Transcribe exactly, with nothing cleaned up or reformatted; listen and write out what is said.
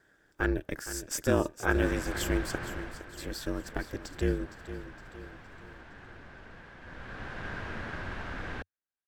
And ex- still, under these extreme circumstances, you're still expected to do